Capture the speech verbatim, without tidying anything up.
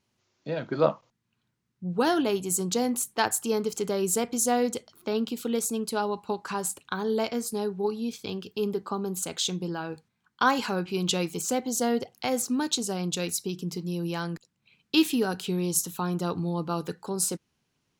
Yeah, good luck. Well, ladies and gents, that's the end of today's episode. Thank you for listening to our podcast and let us know what you think in the comment section below. I hope you enjoyed this episode as much as I enjoyed speaking to Neil Young. If you are curious to find out more about the concept